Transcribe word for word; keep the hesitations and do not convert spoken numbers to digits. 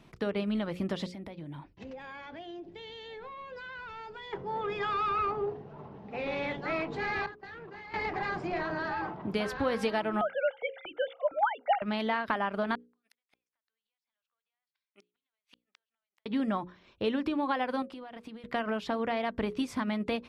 Tore, mil novecientos sesenta y uno. Día veintiuno de julio, qué fecha tan desgraciada. Después llegaron Carmela, galardonada y uno. El último galardón que iba a recibir Carlos Saura era precisamente